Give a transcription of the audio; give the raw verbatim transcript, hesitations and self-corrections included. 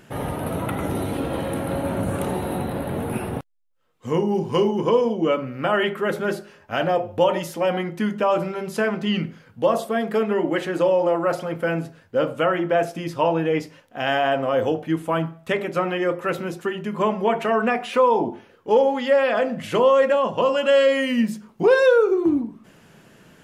Ho, ho, ho, a Merry Christmas and a body slamming two thousand seventeen. Boss Van Kunder wishes all our wrestling fans the very best these holidays, and I hope you find tickets under your Christmas tree to come watch our next show. Oh yeah, enjoy the holidays! Woo!